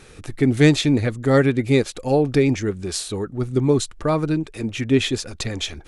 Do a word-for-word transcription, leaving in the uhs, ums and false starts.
The Convention have guarded against all danger of this sort with the most provident and judicious attention.